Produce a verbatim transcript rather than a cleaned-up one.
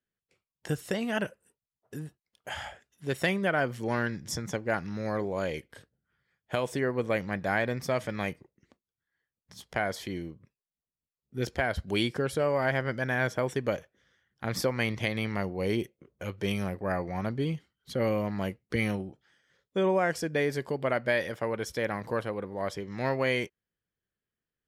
The thing I don't, the thing that I've learned since I've gotten more like healthier with like my diet and stuff, and like this past few, this past week or so, I haven't been as healthy, but I'm still maintaining my weight of being like where I want to be. So I'm like being a little lackadaisical, but I bet if I would have stayed on course, I would have lost even more weight.